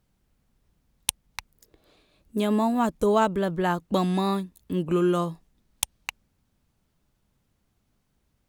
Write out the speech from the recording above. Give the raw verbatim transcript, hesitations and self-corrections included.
Nyama watoa blabla kpoma nglolo.